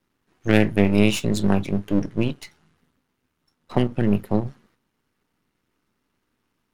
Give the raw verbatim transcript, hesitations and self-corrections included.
Rare variations might include wheat, pumpernickel,